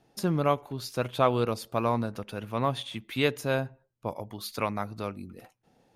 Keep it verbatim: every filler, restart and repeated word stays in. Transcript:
W mroku sterczały rozpalone do czerwoności piece po obu stronach doliny.